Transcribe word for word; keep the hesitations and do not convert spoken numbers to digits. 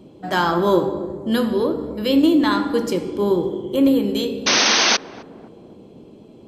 बताओ, నువ్వు విని నాకు చెప్పు. In Hindi,